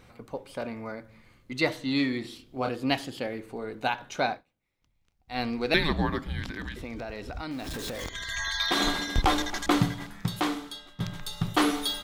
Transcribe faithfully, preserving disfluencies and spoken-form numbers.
a pop setting where you just use what is necessary for that track, and with Fingerboard, I can use everything that is unnecessary.